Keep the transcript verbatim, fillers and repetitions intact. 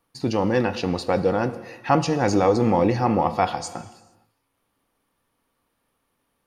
تو جامعه نقش مثبت دارند، همچنین از لحاظ مالی هم موفق هستند.